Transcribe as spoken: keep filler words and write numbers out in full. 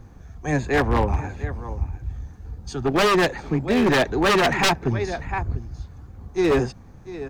man is ever alive. Is ever alive. So the way that we do that, the way that happens, the way that happens is is